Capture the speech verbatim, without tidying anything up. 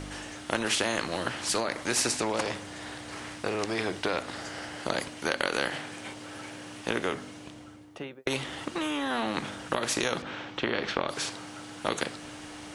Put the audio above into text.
understand it more. So like this is the way that it'll be hooked up, like there, right there. It'll go T V, Roxio to your Xbox. Okay.